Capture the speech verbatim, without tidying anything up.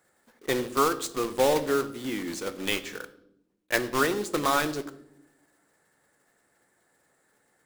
inverts the vulgar views of nature, and brings the minds of